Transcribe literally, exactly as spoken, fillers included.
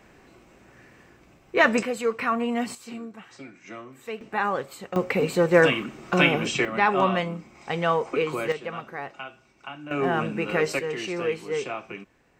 Yeah, because you're counting the same Senator Jones. Fake ballots. Okay, so they're thank you, thank uh, you, Mister Chairman. That woman um, I know is question. the Democrat. I, I know um, because uh, she was, was shopping.